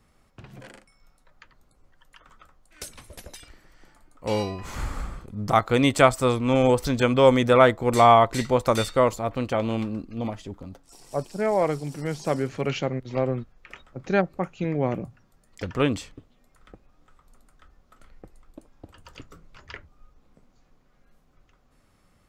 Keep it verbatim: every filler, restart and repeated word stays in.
Oh. Dacă nici astăzi nu strângem două mii de like-uri la clipul ăsta de Scouts, atunci nu, nu mai știu când. A treia oară când primești sabie fără șarmiz la rând. A treia fucking oară. Te plângi?